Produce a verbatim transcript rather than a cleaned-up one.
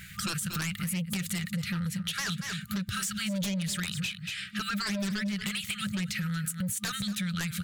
classified as a gifted and talented child, but possibly in the genius range. However, I never did anything with my talents and stumbled through life